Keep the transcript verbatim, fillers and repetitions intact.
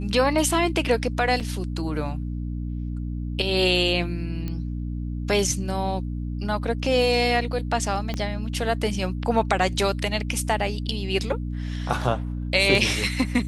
Yo honestamente creo que para el futuro, em, pues no, no creo que algo del pasado me llame mucho la atención como para yo tener que estar ahí y vivirlo. Ajá, sí, Eh, sí, sí.